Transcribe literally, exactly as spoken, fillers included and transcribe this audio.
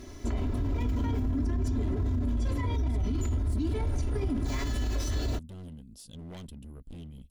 Diamonds and wanted to repay me.